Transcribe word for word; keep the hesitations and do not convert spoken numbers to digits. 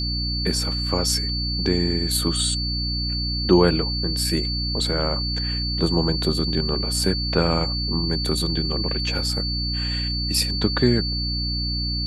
esa fase de sus duelo en sí. O sea, los momentos donde uno lo acepta, momentos donde uno lo rechaza. Y siento que